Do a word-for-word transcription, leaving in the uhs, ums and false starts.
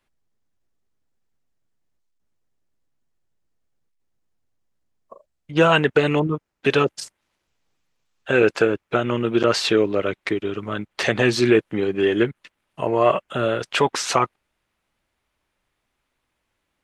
Yani ben onu biraz, evet evet, ben onu biraz şey olarak görüyorum. Hani tenezzül etmiyor diyelim. Ama e, çok sak